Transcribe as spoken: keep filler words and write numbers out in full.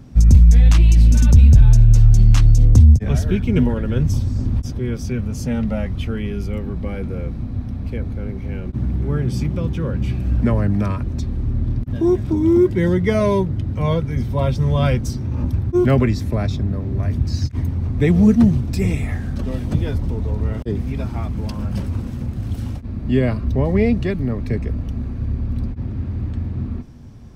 Well, speaking of ornaments, let's go see if the sandbag tree is over by the Camp Cunningham. Wearing a seatbelt, George? No, I'm not. Whoop, whoop, here we go. Oh, he's flashing the lights. Nobody's flashing no lights. They wouldn't dare. George, you guys pulled over. Hey. Eat a hot blonde. Yeah, well, we ain't getting no ticket.